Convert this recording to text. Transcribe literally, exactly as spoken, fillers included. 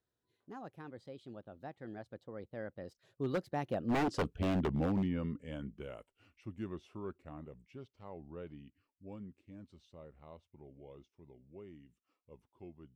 Now a conversation with a veteran respiratory therapist who looks back at months of pandemonium and death. She'll give us her account of just how ready one Kansas side hospital was for the wave of COVID